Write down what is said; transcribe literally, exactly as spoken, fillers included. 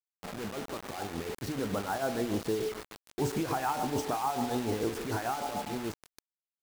अपने बल पर कायम है, किसी ने बनाया नहीं उसे, उसकी हयात मुस्तआद नहीं है, उसकी हयात अपनी